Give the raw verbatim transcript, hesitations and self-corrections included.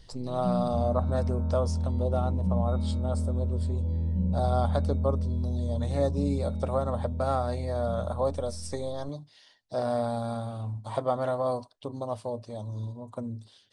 ان انا اروح نادي وبتاع، بس كان بعيد عني فما عرفتش ان انا استمر فيه. آه حتى برضه ان يعني هي دي اكتر هواية انا بحبها، هي هوايتي الاساسية يعني. آه بحب اعملها بقى طول ما انا فاضي، يعني ممكن